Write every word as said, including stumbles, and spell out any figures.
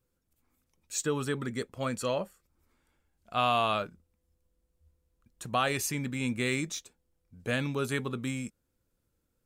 Still was able to get points off. Uh, Tobias seemed to be engaged. Ben was able to be